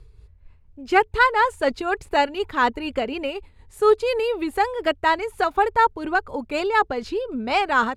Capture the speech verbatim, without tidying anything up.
જથ્થાના સચોટ સ્તરની ખાતરી કરીને સૂચિની વિસંગતતાને સફળતાપૂર્વક ઉકેલ્યા પછી મેં રાહત